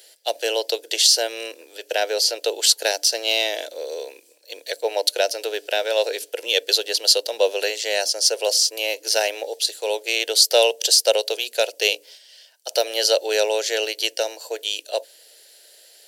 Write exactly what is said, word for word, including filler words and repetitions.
A bylo to, když jsem, vyprávěl jsem to už zkráceně, jako mockrát jsem to vyprávěl, i v první epizodě jsme se o tom bavili, že já jsem se vlastně k zájmu o psychologii dostal přes tarotové karty a tam mě zaujalo, že lidi tam chodí a